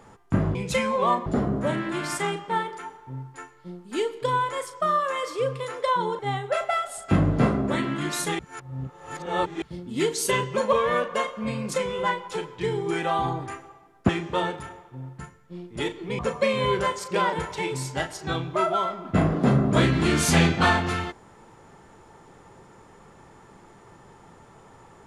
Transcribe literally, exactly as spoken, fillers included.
You won't. When you say but, you've gone as far as you can go, very best. When you say you've said the word that means you like to do it all. Say but, it means the beer that's got a taste, that's number one. When you say but.